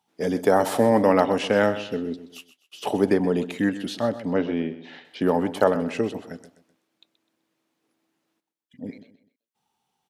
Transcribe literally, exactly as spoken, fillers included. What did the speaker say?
Et elle était à fond dans la recherche, euh, trouver des molécules, tout ça. Et puis moi, j'ai j'ai eu envie de faire la même chose, en fait.